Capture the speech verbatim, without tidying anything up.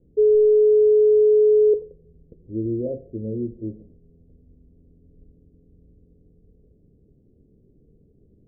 Деревяшки на ютуб.